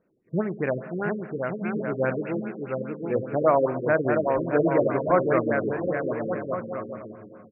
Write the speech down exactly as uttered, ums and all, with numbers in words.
همین که رفتیم همین که رفتیم گذرده بود بهتر آرومتر بریم داری گرد پاک را می‌کنیم